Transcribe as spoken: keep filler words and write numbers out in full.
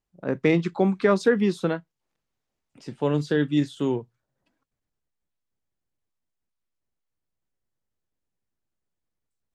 Depende de como que é o serviço, né? Se for um serviço...